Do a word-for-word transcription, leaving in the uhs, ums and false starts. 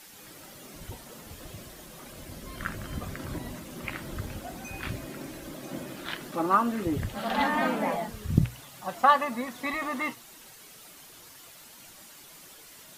प्रणाम दीदी। अच्छा दीदी, श्री विधि